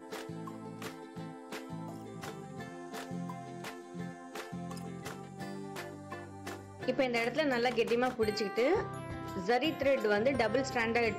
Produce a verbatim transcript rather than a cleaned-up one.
இப்போ இந்த இடத்துல நல்லா கெட்டியமா பிடிச்சிட்டு ஜரி த்ரெட் வந்து டபுள் ஸ்ட்ராண்டா